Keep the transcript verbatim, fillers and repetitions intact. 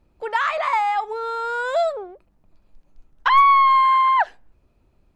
กูได้แล้วมึง